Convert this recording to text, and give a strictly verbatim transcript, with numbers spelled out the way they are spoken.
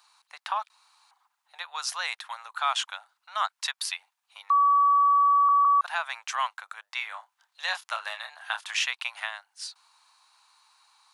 They talked, and it was late when Lukashka, not tipsy, he but having drunk a good deal, left Olenin after shaking hands.